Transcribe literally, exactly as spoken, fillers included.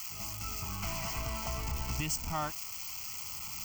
this part